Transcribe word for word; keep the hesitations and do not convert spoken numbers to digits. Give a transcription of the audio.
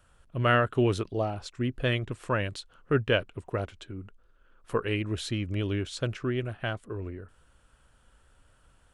America was at last repaying to France her debt of gratitude for aid received nearly a century and a half earlier.